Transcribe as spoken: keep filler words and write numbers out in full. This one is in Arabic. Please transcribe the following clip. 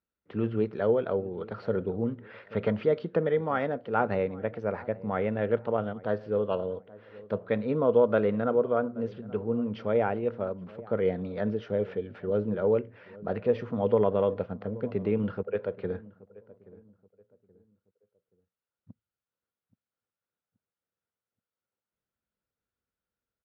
تلوز ويت الاول او تخسر دهون. فكان في اكيد تمارين معينه بتلعبها، يعني مركز على حاجات معينه، غير طبعا لو انت عايز تزود عضلات. طب كان ايه الموضوع ده؟ لان انا برضو عندي نسبه دهون شويه عاليه، فبفكر يعني انزل شويه في ال- في الوزن الاول، بعد كده اشوف موضوع العضلات ده. فانت ممكن تديني من خبرتك كده.